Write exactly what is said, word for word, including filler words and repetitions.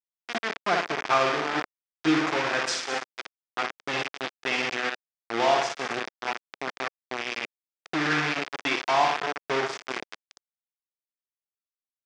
Reflect on how you do go henceforth, not playing with danger, lost in his hearing the awful ghostly